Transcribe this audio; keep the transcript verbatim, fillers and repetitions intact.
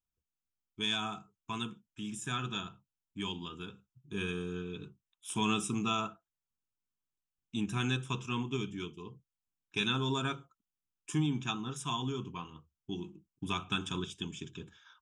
Veya bana bilgisayar da yolladı. Ee, sonrasında internet faturamı da ödüyordu. Genel olarak tüm imkanları sağlıyordu bana bu uzaktan çalıştığım şirket.